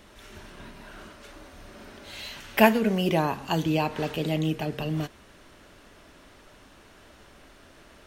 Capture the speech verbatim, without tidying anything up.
Que dormirà el diable aquella nit al Palmar.